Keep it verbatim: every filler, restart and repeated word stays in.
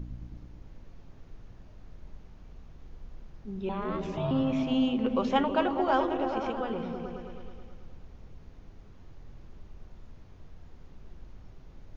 Ya, sí, sí. Lo- O sea, nunca lo he jugado, pero sí sé cuál es.